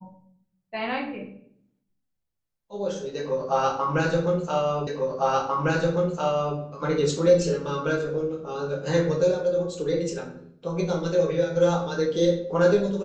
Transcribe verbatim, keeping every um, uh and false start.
তাই নয় কি? অবশ্যই দেখো, আহ, আমরা যখন আহ, দেখো আহ, আমরা যখন আহ, মানে কি স্টুডেন্ট ছিলাম, বা আমরা যখন আহ, হ্যাঁ বলতে গেলে আমরা যখন স্টুডেন্ট ছিলাম, তখন কিন্তু আমাদের অভিভাবকরা আমাদেরকে ওনাদের মতো